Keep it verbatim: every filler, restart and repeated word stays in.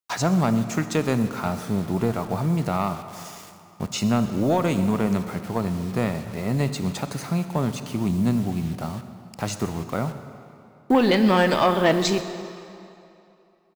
가장 많이 출제된 가수 노래라고 합니다. 뭐 지난 오월에 이 노래는 발표가 됐는데 내내 지금 차트 상위권을 지키고 있는 곡입니다. 다시 들어볼까요? Wollen neun Orange